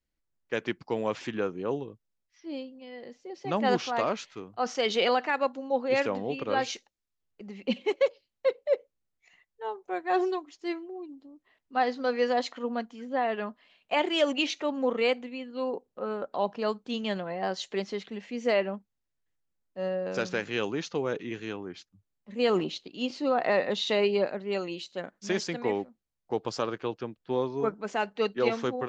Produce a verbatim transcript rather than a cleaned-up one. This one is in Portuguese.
Que é tipo com a filha dele. Sim, eu sei que Não ela faz. gostaste? Ou seja, ele acaba por morrer Isto é um devido às. ultraje. devi- Não, por acaso não gostei muito. Mais uma vez acho que romantizaram. É realista ele morrer devido eh, ao que ele tinha, não é? Às experiências que lhe fizeram. Disseste é realista ou é irrealista? Realista. Isso eh, achei realista. Sim, Mas sim, também com, o- foi com o passar daquele tempo com todo, o passar do teu ele foi tempo.